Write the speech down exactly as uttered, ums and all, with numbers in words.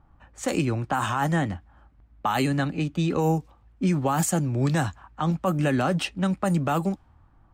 sa iyong tahanan. Payo ng A T O, iwasan muna ang paglalodge ng panibagong